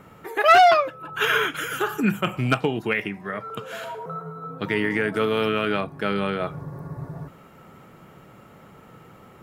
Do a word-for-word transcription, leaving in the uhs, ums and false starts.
no, no way, bro. Okay, you're good. Go, go, go, go, go, go, go.